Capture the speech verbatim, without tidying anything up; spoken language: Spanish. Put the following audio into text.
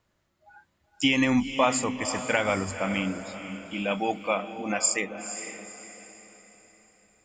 Tiene un paso que se traga los caminos, y la boca una seda.